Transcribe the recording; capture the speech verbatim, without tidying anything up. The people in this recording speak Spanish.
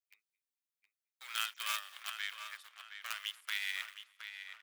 un alto a, a ver, eso para mí fue,